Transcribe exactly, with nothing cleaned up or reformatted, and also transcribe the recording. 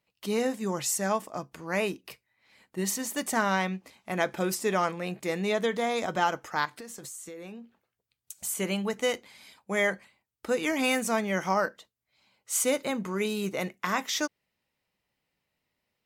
Give yourself a break. This is the time, and I posted on LinkedIn the other day about a practice of sitting, sitting with it, where put your hands on your heart. Sit and breathe and actually